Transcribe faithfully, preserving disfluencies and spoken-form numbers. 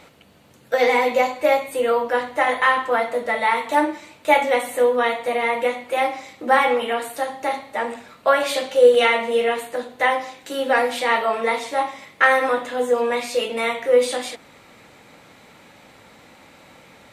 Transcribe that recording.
Ölelgettél, cirógattál, ápoltad a lelkem, kedves szóval terelgettél, bármi rosszat tettem, oly sok éjjel virrasztottál, kívánságom lesve, álmodhozó meséd nélkül sosem.